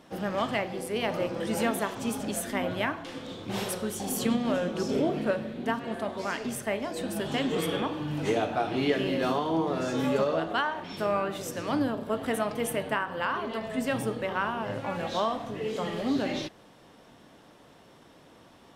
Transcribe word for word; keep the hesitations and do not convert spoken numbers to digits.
Vraiment réalisé avec plusieurs artistes israéliens, une exposition de groupe d'art contemporain israélien sur ce thème justement. Et à Paris, à Et Milan, à New York. Pourquoi pas dans, justement de représenter cet art-là dans plusieurs opéras en Europe ou dans le monde.